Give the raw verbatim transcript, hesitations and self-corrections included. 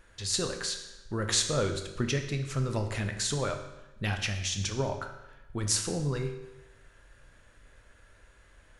Silex were exposed, projecting from the volcanic soil, now changed into rock, whence formerly